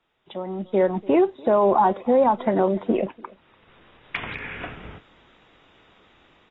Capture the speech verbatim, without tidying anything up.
joining here in a few. So, uh, Terry, I'll turn it over to you.